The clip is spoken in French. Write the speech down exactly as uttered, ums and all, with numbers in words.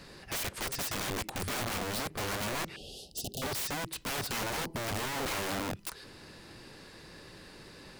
À chaque fois, c'est ces découvertes de musique pendant l'année. C'est comme si tu passes un autre niveau. Euh,